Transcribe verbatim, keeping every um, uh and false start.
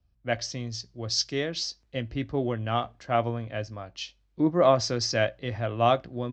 vaccines was scarce and people were not traveling as much. Uber also said it had logged one